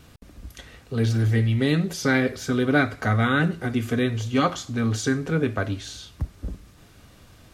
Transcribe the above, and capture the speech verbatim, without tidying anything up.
L'esdeveniment s'ha celebrat cada any a diferents llocs del centre de París.